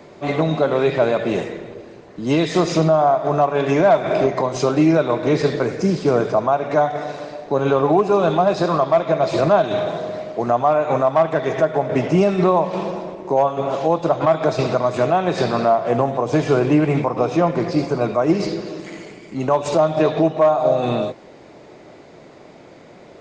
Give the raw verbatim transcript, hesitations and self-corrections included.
y nunca lo deja de a pie. Y eso es una, una realidad que consolida lo que es el prestigio de esta marca, con el orgullo además de ser una marca nacional, una, mar, una marca que está compitiendo con otras marcas internacionales en, una, en un proceso de libre importación que existe en el país, y no obstante ocupa un